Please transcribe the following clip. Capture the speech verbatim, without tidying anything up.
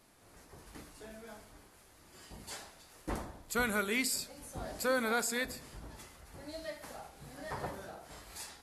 Turn her, Lise. Turn her, that's it.